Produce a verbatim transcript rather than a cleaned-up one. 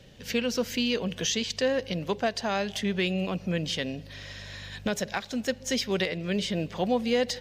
Philosophie und Geschichte in Wuppertal, Tübingen und München. neunzehnhundertachtundsiebzig wurde er in München promoviert